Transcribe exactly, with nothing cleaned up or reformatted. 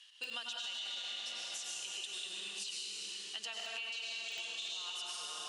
With much pleasure, if it would amuse you, and I will get you to do what you ask for.